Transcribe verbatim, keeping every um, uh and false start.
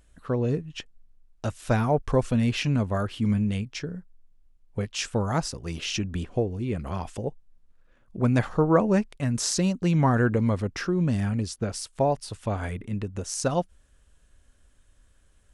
sacrilege, a foul profanation of our human nature, which for us at least should be holy and awful, when the heroic and saintly martyrdom of a true man is thus falsified into the self